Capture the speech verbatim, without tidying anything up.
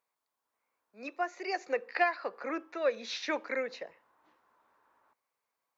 непосредственно каха крутой еще круче